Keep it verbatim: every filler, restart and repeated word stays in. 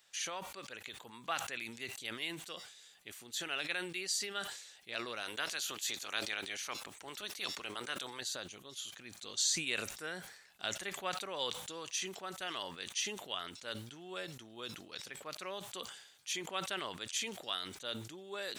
Shop perché combatte l'invecchiamento e funziona alla grandissima. E allora andate sul sito radio radio shop punto it oppure mandate un messaggio con su scritto S I R T al tre quattro otto cinquantanove cinquanta duecentoventidue tre quattro otto cinquantanove cinquanta duecentoventidue.